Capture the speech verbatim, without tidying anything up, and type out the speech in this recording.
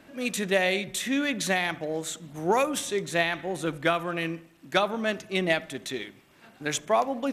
me today two examples, gross examples of government ineptitude. There's probably